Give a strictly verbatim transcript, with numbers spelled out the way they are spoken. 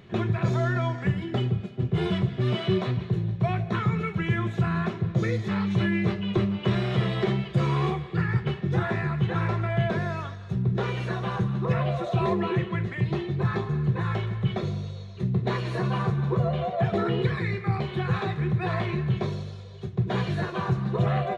put that hurt on me. But on the real side, we shall see. Talk that down, down there. That's just all right with me. Every game of time is made.